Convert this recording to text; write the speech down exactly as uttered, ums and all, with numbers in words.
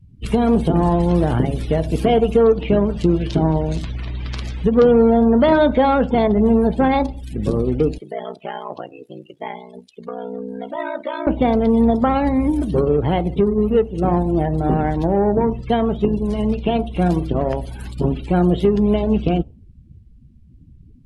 Come song, the ice got the petticoat showed to the song. The bull and the bell cow standing in the slant. The bull dicked the bell cow, what do you think of that? The bull and the bell cow standing in the barn. The bull had a tool that's long and arm. Oh, won't you come a-shootin' and you can't come tall. Won't you come a-shootin' and you can't